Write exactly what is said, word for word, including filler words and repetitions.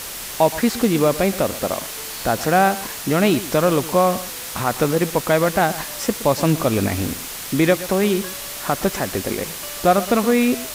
office को जीवाई तरतर ता छड़ा जड़े इतर लोक हाथ धरी पकाइबाटा से पसंद कले ना विरक्त हो हाथ छाटिदेले तरतर हो